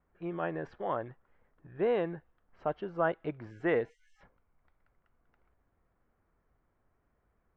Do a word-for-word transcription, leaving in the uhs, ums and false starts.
e minus one, then such as I exists